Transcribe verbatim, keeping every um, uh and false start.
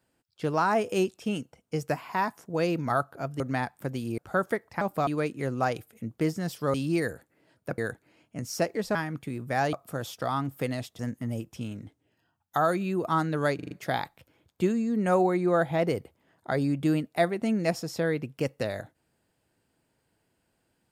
July eighteenth is the halfway mark of the roadmap for the year. Perfect time to evaluate your life and business road the year, the year, and set yourself time to evaluate for a strong finish in eighteen. Are you on the right track? Do you know where you are headed? Are you doing everything necessary to get there?